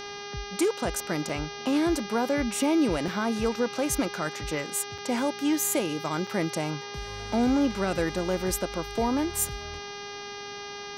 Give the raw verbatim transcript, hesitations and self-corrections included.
duplex printing, and Brother Genuine high-yield replacement cartridges to help you save on printing. Only Brother delivers the performance,